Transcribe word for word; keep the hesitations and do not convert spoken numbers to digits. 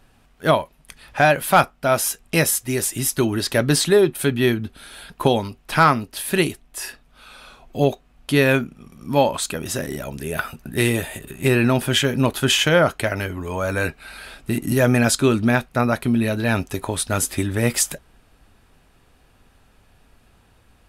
Ja, här fattas S D:s historiska beslut, förbjud kontantfritt. Och eh, vad ska vi säga om det? Är, är det någon försök, något försök här nu då? Eller, jag menar skuldmättnad, ackumulerad räntekostnadstillväxt.